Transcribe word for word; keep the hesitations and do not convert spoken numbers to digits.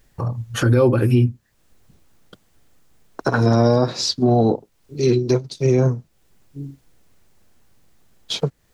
آه، مش هجاوب اكيد. آه اسمه ايه اللي فيها؟